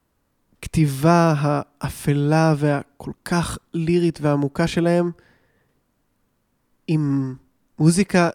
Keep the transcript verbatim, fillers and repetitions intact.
הכתיבה האפלה והכל כך לירית ועמוקה שלהם, עם מוזיקה